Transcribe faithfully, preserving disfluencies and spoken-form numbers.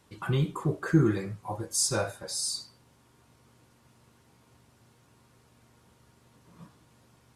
Unequal cooling of its surface.